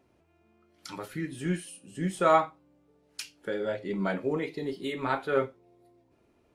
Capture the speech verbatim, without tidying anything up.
Aber viel süß, süßer. Vielleicht eben mein Honig, den ich eben hatte.